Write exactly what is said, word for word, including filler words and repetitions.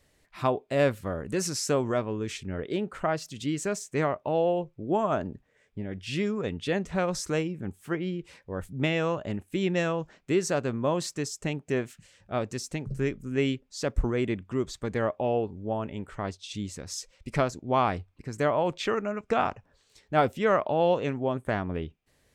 However, this is so revolutionary. In Christ Jesus, they are all one. You know, Jew and Gentile, slave and free, or male and female. These are the most distinctive, uh, distinctively separated groups, but they're all one in Christ Jesus. Because why? Because they're all children of God. Now, if you're all in one family,